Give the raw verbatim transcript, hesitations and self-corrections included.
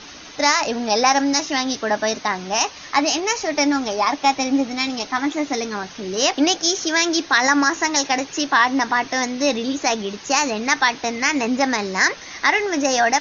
இவங்க எல்லாரும் தான் சிவாங்கி கூட போயிருக்காங்க. அது என்ன ஷூட்டுன்னு உங்க யாருக்கா தெரிஞ்சதுன்னா நீங்க கமெண்ட்ஸ்ல சொல்லுங்க மக்களே. இன்னைக்கு சிவாங்கி பல மாசங்கள் கழிச்சு பாடின பாட்டு வந்து ரிலீஸ் ஆகிடுச்சு. அது என்ன பாட்டுன்னா நெஞ்சமெல்லாம். அருண் விஜயோட